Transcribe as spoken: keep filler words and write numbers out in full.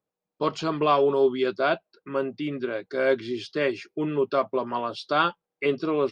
Pot semblar una obvietat mantindre que existeix un notable malestar entre les